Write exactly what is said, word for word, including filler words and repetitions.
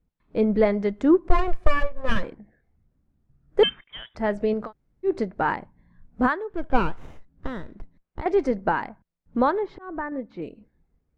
in Blender two point five nine. This script has been contributed by Bhanu Prakash and edited by Monisha Banerjee.